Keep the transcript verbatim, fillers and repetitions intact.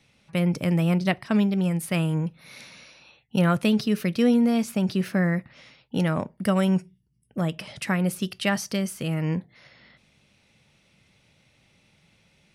And, and they ended up coming to me and saying, you know, thank you for doing this. Thank you for, you know, going, like, trying to seek justice. And